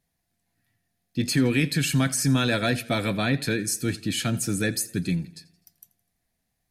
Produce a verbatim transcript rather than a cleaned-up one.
Die theoretisch maximal erreichbare Weite ist durch die Schanze selbst bedingt.